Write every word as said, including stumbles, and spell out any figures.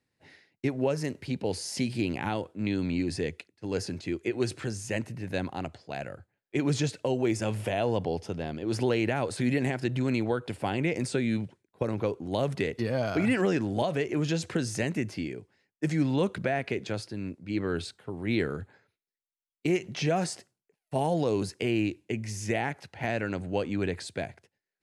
it wasn't people seeking out new music to listen to. It was presented to them on a platter. It was just always available to them. It was laid out. So you didn't have to do any work to find it. And so you, quote unquote, loved it. Yeah. But you didn't really love it. It was just presented to you. If you look back at Justin Bieber's career, it just follows a exact pattern of what you would expect.